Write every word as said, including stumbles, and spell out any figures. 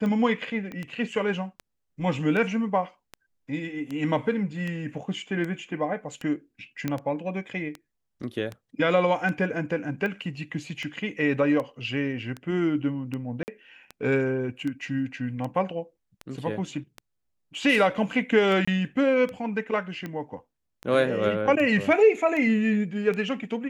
à un moment, il crie, il crie sur les gens. Moi, je me lève, je me barre. Et, et il m'appelle, il me dit, pourquoi tu t'es levé, tu t'es barré? Parce que tu n'as pas le droit de crier. Ok. Il y a la loi un tel, un tel, un tel qui dit que si tu cries, et d'ailleurs, j'ai, je peux de- demander, euh, tu, tu, tu n'as pas le droit. C'est pas Ok. possible. Tu sais, il a compris qu'il peut prendre des claques de chez moi, quoi. Ouais, ouais, Et il ouais, fallait, il d'accord. fallait, il fallait. Il il y a des gens qui t'obligent.